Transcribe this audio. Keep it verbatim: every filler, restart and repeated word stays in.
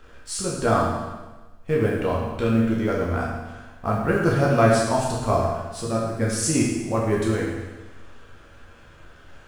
Slip down, he went on, turning to the other man, and bring the headlights off the car so that we can see what we are doing.